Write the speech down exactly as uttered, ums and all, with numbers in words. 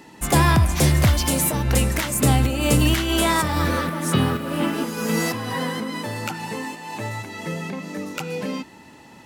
Точки соприкосновения.